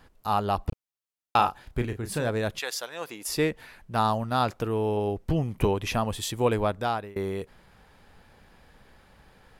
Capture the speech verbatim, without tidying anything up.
alla per le persone ad avere accesso alle notizie. Da un altro punto, diciamo, se si vuole guardare